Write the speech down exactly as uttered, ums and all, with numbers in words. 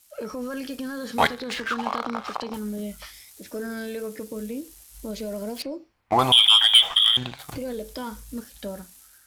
Έχω βάλει και εκείνα τα σηματάκια στο που είναι τα άτομα και αυτά για να με ευκολύνουν λίγο πιο πολύ. Πόση ώρα γράφω? Τρία λεπτά μέχρι τώρα.